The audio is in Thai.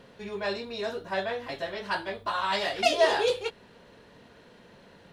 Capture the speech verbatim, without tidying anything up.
คือยูแมรี่มีแล้วสุดท้ายแม่งหายใจไม่ทันแม่งตายอ่ะไอ้เนี่ย